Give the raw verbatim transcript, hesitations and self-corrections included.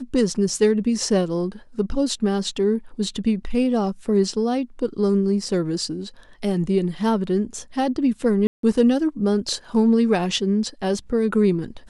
business there to be settled. The postmaster was to be paid off for his light but lonely services, and the inhabitants had to be furnished with another month's homely rations as per agreement.